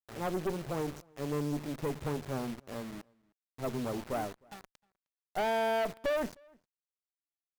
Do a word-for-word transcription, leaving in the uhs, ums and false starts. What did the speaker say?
and I'll be giving points, and then you can take points home and hug them while you crowd. Uh, first